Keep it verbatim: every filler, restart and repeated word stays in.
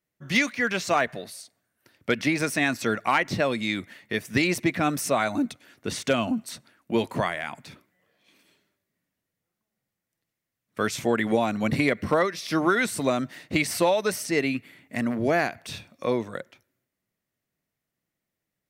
rebuke your disciples. But Jesus answered, I tell you, if these become silent, the stones will cry out. Verse forty-one, when he approached Jerusalem, he saw the city and wept over it,